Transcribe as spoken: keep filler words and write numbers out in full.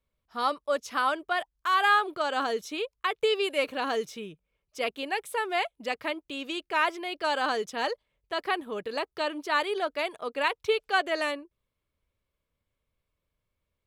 हम ओछाओन पर आराम कऽ रहल छी आ टीवी देखि रहल छी। चेक इनक समय जखन टीवी काज नहि कऽ रहल छल तखन होटलक कर्मचारी लोकनि ओकरा ठीक कऽ देलनि।